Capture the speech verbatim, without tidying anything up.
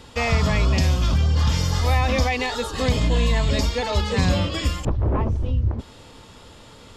Day right now. We're out here right now at the Spring Queen having a good old time. I see